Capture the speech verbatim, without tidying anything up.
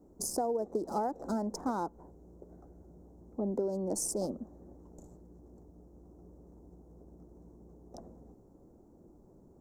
sew with the arc on top when doing this seam.